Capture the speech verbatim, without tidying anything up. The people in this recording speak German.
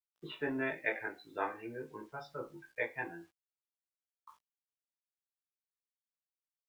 Ich finde, er kann Zusammenhänge unfassbar gut erkennen.